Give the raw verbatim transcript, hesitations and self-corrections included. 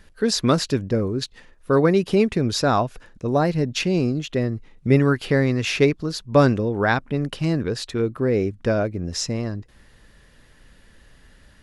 Chris must have dozed, for when he came to himself, the light had changed, and men were carrying a shapeless bundle wrapped in canvas to a grave dug in the sand.